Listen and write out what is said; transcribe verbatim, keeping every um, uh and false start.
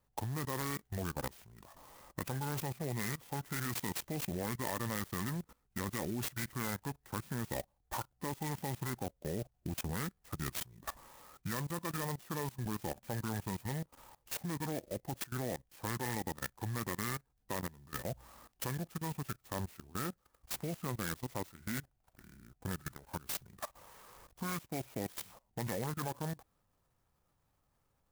금메달을 목에 걸었습니다. 정동현 선수 오늘 서울 케이비에스 스포츠 월드 아레나에서 열린 여자 오십이 킬로그램급 결승에서 박다솔 선수를 꺾고 우승을 차지했습니다. 연장까지 가는 치열한 승부에서 정동현 선수는 손으로 엎어치기로 결과를 얻어내 금메달을 따내는데요. 전국체전 소식 잠시 후에 스포츠 현장에서 자세히 보내드리도록 하겠습니다. 토요일 스포츠 스포츠 먼저 오늘 개막한